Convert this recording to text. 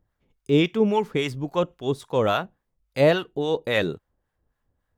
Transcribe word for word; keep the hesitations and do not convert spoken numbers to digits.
এইটো মোৰ ফেইচবুকত পোষ্ট কৰা এল অ' এল